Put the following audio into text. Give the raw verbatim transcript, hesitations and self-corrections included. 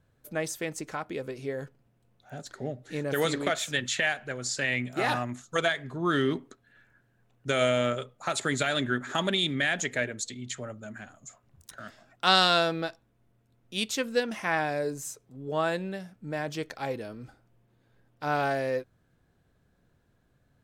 Nice fancy copy of it here. That's cool. There was a weeks. question in chat that was saying, yeah. um, for that group, the Hot Springs Island group, how many magic items do each one of them have currently? Um, each of them has one magic item. Uh,